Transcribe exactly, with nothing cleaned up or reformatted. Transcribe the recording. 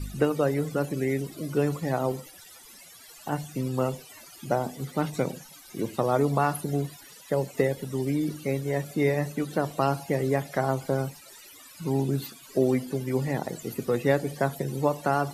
dando aí aos brasileiros um ganho real acima da inflação. E o salário máximo, que é o teto do I N S S, ultrapasse aí a casa dos oito mil reais. Esse projeto está sendo votado